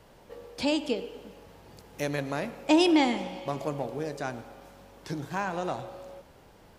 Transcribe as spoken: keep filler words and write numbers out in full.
Take it. Amen ไหม Amen บางคนบอกว่าอาจารย์ถึงห้าแล้วเหรอ